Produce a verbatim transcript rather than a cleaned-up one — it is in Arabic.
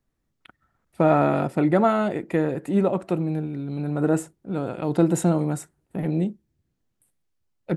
ف... فالجامعة ك- تقيلة أكتر من ال... من المدرسة، ل- أو تالتة ثانوي مثلا، فاهمني؟